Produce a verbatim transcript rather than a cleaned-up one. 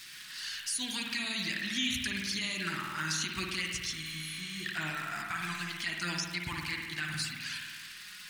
Son recueil Lire Tolkien chez Pocket, qui euh, a paru en deux mille quatorze et pour lequel il a reçu